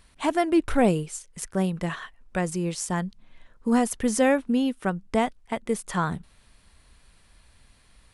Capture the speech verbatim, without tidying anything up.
"Heaven be praised," exclaimed the Brazier's son, "who has preserved me from death at this time."